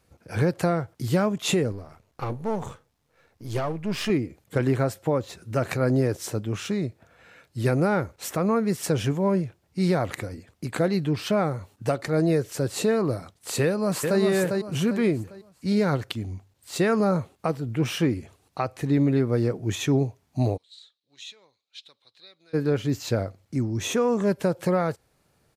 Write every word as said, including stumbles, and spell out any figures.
Гэта яў цела, а Бог яў душы. Калі Гасподзь дакранецца душы, яна становіцца жывой і яркай. І калі душа дакранецца цела, цела стае жывым і яркім. Цела ад душы атрымлівае ўсю моц. Усё, што патрэбна для жыцця. І ўсё гэта траць